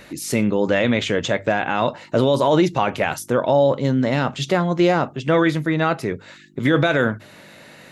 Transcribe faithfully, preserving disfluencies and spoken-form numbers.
single day. Make sure to check that out, as well as all these podcasts. They're all in the app. Just download the app. There's no reason for you not to. If you're better